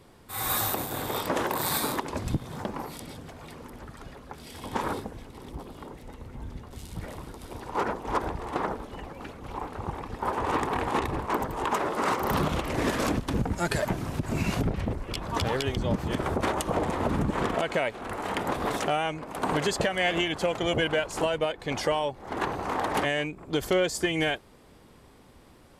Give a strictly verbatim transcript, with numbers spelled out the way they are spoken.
Okay. Okay, everything's off, yeah. Okay. Um, we've just come out here to talk a little bit about slow boat control, and the first thing that